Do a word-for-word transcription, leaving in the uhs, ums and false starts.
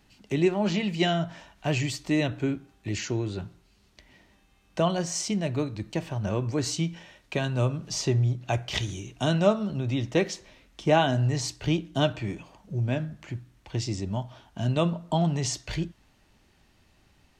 Et l'Évangile vient ajuster un peu les choses. Dans la synagogue de Capharnaüm, voici qu'un homme s'est mis à crier. Un homme, nous dit le texte, qui a un esprit impur, ou même plus précisément, un homme en esprit.